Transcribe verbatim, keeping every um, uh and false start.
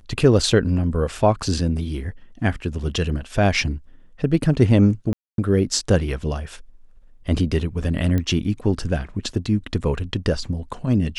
to kill a certain number of foxes in the year, after the legitimate fashion, had become to him the one great study of life, and he did it with an energy equal to that which the Duke devoted to decimal coinage.